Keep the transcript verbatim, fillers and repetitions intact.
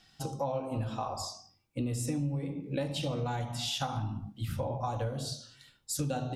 to all in the house. In the same way, let your light shine before others so that